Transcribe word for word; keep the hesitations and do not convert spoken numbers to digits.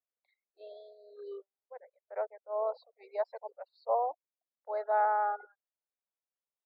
Y bueno, y espero que todo eso que hoy día se conversó pueda